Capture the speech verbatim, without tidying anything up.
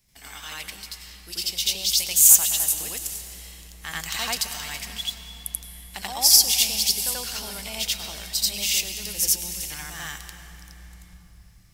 In our hydrant, we can change things such as the width and height of the hydrant, and also change the fill color and edge color to make sure they're visible within our map.